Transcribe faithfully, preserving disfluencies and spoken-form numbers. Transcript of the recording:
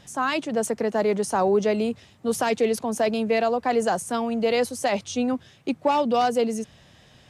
Site da Secretaria de Saúde ali. No site eles conseguem ver a localização, o endereço certinho e qual dose eles